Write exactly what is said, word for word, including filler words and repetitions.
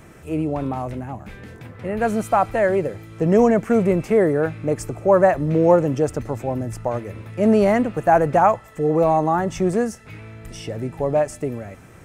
eighty-one miles an hour. And it doesn't stop there either. The new and improved interior makes the Corvette more than just a performance bargain. In the end, without a doubt, four wheel Online chooses the Chevy Corvette Stingray.